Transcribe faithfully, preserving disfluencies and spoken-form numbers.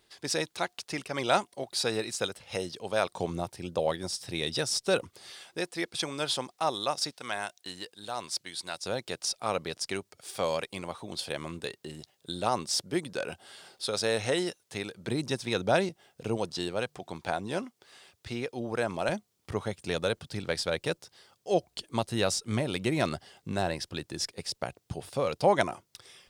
Vi säger tack till Camilla och säger istället hej och välkomna till dagens tre gäster. Det är tre personer som alla sitter med i Landsbygdsnätverkets arbetsgrupp för innovationsfrämjande i landsbygder. Så jag säger hej till Bridget Wedberg, rådgivare på Companion, P O Remmare, projektledare på Tillväxtverket och Mattias Mellgren, näringspolitisk expert på Företagarna.